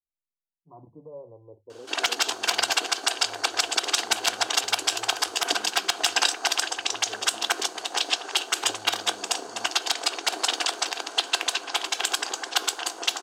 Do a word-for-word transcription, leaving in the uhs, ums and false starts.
بعد كده لما اتفرجت برضه